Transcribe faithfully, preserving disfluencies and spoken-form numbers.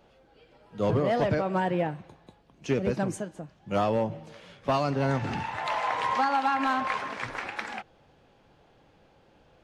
Dobro. Prelepa Marija. Čija je pesma? Ritam srca. Bravo. Hvala, Andrijana. Hvala vama.